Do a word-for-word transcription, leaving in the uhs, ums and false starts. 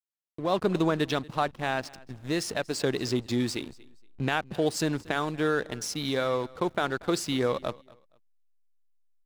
Welcome to the When to Jump podcast. This episode is a doozy. Matt Poulsen, founder and C E O, co-founder, co-C E O of